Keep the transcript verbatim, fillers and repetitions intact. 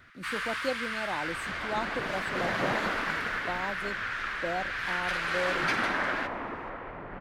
Il suo quartier generale è situato presso la zona base Pearl Harbor.